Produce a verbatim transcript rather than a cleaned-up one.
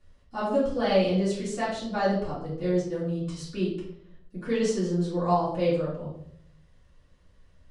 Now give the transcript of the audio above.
Of the play and its reception by the public there is no need to speak. The criticisms were all favorable.